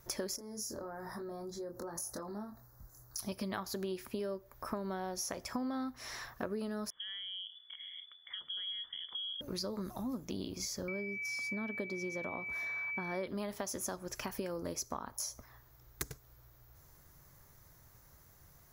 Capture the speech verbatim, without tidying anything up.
ptosis or hemangioblastoma. It can also be pheochromocytoma, a renal result in all of these, so it's not a good disease at all. Uh, it manifests itself with cafe au lait spots.